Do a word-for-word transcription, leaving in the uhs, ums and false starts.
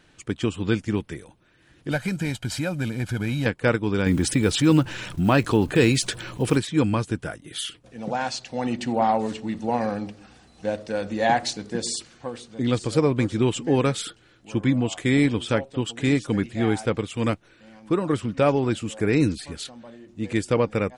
sospechoso del tiroteo. El agente especial del F B I a cargo de la investigación, Michael Cast, ofreció más detalles. En las pasadas veintidós horas, supimos que los actos que cometió esta persona fueron resultado de sus creencias y que estaba tratando